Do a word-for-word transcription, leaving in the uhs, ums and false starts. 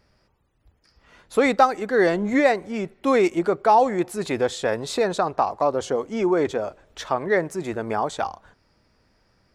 所以，当一个人愿意对一个高于自己的神献上祷告的时候，意味着承认自己的渺小，